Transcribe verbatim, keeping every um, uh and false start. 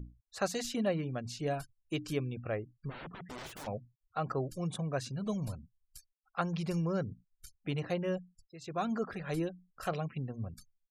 सासे सिनायै मानसिया एटिएमनिफ्राय न'आव फैफिननाय समाव आंखौ उनसंगासिनो दंमोन। आं गिदोंमोन, बेनिखायनो जेसेबां गोख्रै हायो खारलांफिनदोंमोन।